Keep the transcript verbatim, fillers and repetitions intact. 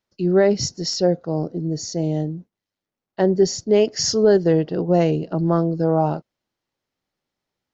erased the circle in the sand, and the snake slithered away among the rocks.